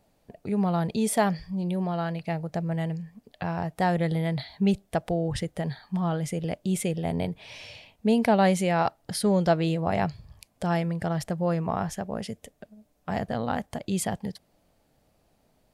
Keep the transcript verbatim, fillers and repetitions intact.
Jumala on isä, niin Jumala on ikään kuin tämmöinen ää, täydellinen mittapuu sitten maallisille isille, niin minkälaisia suuntaviivoja tai minkälaista voimaa sä voisit ajatella, että isät nyt